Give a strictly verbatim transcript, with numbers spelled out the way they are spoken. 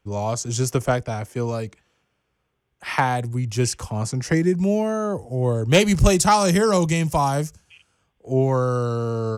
lost. It's just the fact that I feel like had we just concentrated more, or maybe play Tyler Hero game five, or